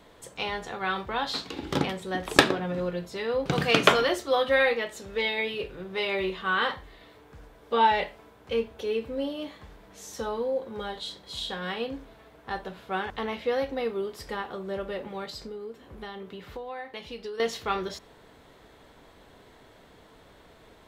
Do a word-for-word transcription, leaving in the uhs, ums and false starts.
and a round brush, and let's see what I'm able to do. Okay, so this blow dryer gets very, very hot, but it gave me so much shine at the front, and I feel like my roots got a little bit more smooth than before. If you do this from the